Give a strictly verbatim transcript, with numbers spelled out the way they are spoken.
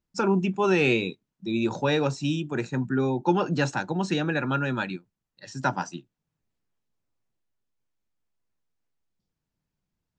algún tipo de, de videojuego así? Por ejemplo, ¿cómo, ya está, ¿cómo se llama el hermano de Mario? Ese está fácil.